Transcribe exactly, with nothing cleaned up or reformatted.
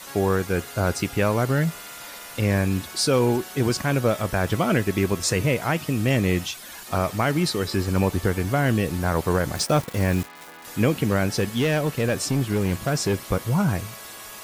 for the uh, T P L library. And so it was kind of a, a badge of honor to be able to say, hey, I can manage uh, my resources in a multi-threaded environment and not overwrite my stuff. And Note came around and said, yeah, okay, that seems really impressive, but why?